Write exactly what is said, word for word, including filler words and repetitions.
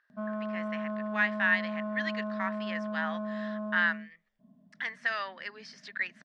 because they had good Wi-Fi. They had really good coffee as well. Um, and so it was just a great